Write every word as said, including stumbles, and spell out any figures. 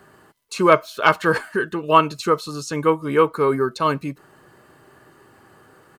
two eps after one to two episodes of Sengoku Yoko, you're telling people